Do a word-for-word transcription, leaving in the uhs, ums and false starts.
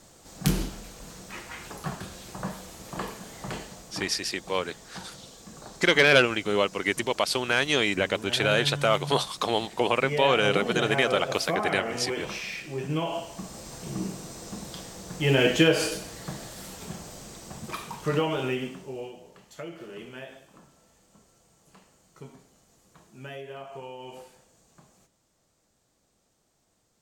Sí, sí, sí, pobre. Creo que no era el único igual, porque tipo pasó un año y la cartuchera de él ya estaba como, como, como re Yeah, pobre, I de repente also no tenía have todas las a cosas que tenía al car principio. which was not, you know, just predominantly or totally ma- com- made up of